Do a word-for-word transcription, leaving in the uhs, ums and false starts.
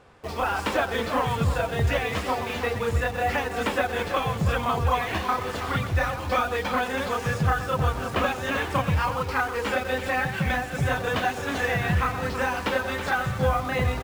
Five, seven grown, seven days told me they were seven heads and seven bones in my way. I was freaked out by their presence. Was this curse or was this blessing? Told me I would count it seven times, master seven lessons, and I would die seven times before I made it.